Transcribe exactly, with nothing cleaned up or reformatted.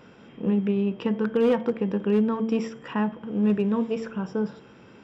maybe category after category, no this have maybe no this classes